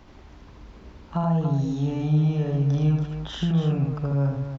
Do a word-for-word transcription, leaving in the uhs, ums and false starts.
ай-яй-яй, девчонка.